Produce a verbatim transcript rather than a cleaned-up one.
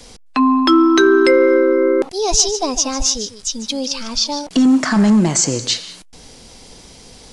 你有新的消息，请注意查收。Incoming message.